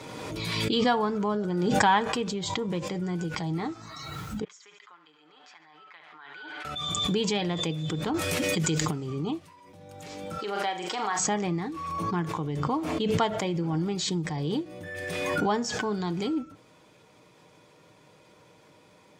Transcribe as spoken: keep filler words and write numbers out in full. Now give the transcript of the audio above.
ಈಗ ಒಂದು ಬೌಲ್ನಲ್ಲಿ ಕಾಲು ಕೆ ಜಿಯಷ್ಟು ಬೆಟ್ಟದ ನೆಲ್ಲಿಕಾಯಿನ ಬಿಡಿಸಿಟ್ಕೊಂಡಿದ್ದೀನಿ. ಚೆನ್ನಾಗಿ ಕಟ್ ಮಾಡಿ ಬೀಜ ಎಲ್ಲ ತೆಗೆದ್ಬಿಟ್ಟು ಎತ್ತಿಟ್ಕೊಂಡಿದ್ದೀನಿ. ಇವಾಗ ಅದಕ್ಕೆ ಮಸಾಲೆನ ಮಾಡ್ಕೋಬೇಕು. ಇಪ್ಪತ್ತೈದು ಒಣಮೆಣಸಿನ್ಕಾಯಿ, ಒಂದು ಸ್ಪೂನಲ್ಲಿ